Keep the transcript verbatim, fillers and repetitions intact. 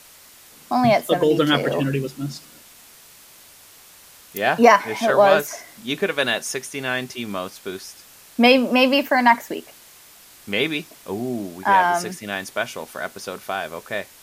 Only at seventy-two. The golden opportunity was missed. Yeah, yeah, it sure it was. was. You could have been at sixty-nine team most boost. Maybe, maybe for next week. Maybe. Ooh, we got um, the sixty-nine special for episode five. Okay.